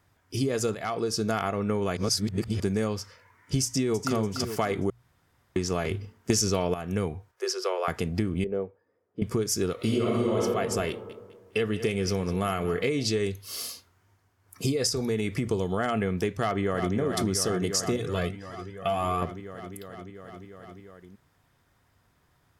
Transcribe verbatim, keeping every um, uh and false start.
he has other outlets or not, I don't know. Like must be the nails. He still, still comes still to fight with. He's like, this is all I know. This is all I can do. You know, he puts it. He always fights like everything is on the line. Where A J, he has so many people around him. They probably already know to a certain extent. Like, uh,